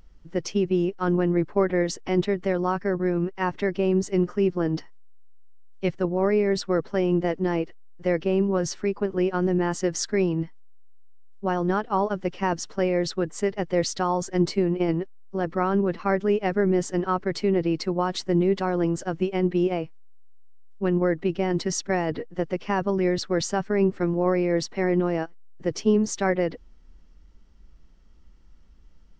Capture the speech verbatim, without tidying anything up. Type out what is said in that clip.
the T V on when reporters entered their locker room after games in Cleveland. If the Warriors were playing that night, their game was frequently on the massive screen. While not all of the Cavs players would sit at their stalls and tune in, LeBron would hardly ever miss an opportunity to watch the new darlings of the N B A. When word began to spread that the Cavaliers were suffering from Warriors paranoia, the team started